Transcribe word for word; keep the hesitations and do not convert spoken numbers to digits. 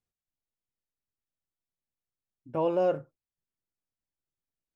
Dollar.